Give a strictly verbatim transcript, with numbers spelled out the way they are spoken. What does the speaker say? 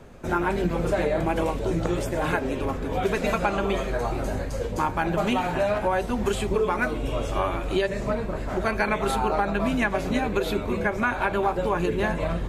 Nanganin dong saya, belum ada waktu untuk istirahat gitu waktu itu. Tiba-tiba pandemi, ma pandemi, wah itu bersyukur banget. Uh, ya bukan karena bersyukur pandeminya, maksudnya bersyukur karena ada waktu akhirnya